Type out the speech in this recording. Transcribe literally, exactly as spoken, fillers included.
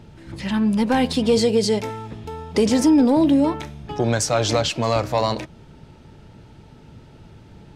Kerem ne belki gece gece? Delirdin mi? Ne oluyor? Bu mesajlaşmalar falan...